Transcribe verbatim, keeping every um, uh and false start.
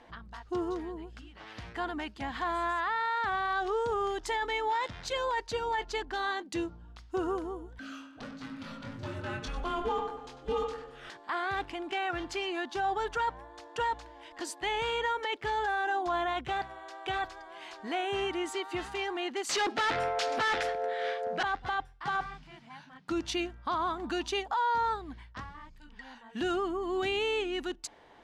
Ooh, gonna make you high. Ooh, tell me what you, what you, what you gonna do. Ooh. When I do my walk, walk, I can guarantee your jaw will drop, drop. Cause they don't make a lot of what I got, got. Ladies, if you feel me, this your bop, bop, bop, bop, bop. Gucci on, Gucci on, Louis Vuitton.